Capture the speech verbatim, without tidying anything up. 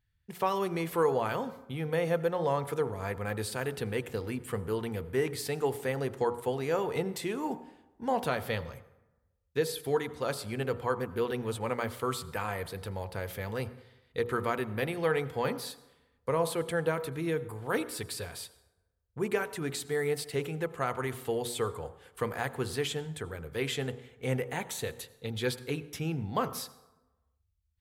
Following me for a while, you may have been along for the ride when I decided to make the leap from building a big single-family portfolio into multifamily. This forty-plus unit apartment building was one of my first dives into multifamily. It provided many learning points, but also turned out to be a great success. We got to experience taking the property full circle, from acquisition to renovation and exit in just eighteen months.